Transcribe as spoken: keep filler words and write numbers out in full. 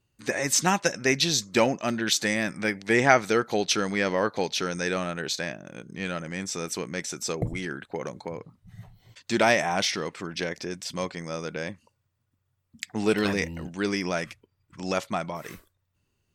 It's not that they just don't understand. Like, they have their culture and we have our culture, and they don't understand. You know what I mean? So that's what makes it so weird, quote unquote. Dude, I astro projected smoking the other day. Literally, I mean, really like left my body.